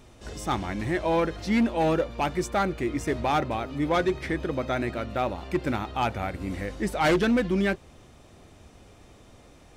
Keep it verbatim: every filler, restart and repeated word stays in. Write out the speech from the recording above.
सामान्य है और चीन और पाकिस्तान के इसे बार बार विवादित क्षेत्र बताने का दावा कितना आधारहीन है। इस आयोजन में दुनिया